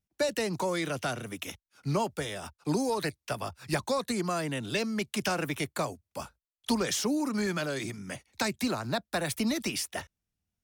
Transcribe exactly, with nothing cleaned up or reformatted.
Peten koiratarvike. Nopea, luotettava ja kotimainen lemmikkitarvikekauppa. Tule suurmyymälöihimme tai tilaa näppärästi netistä.